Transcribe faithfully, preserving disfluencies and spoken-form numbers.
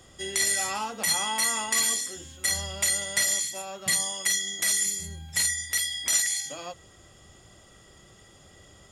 राधा कृष्ण पदं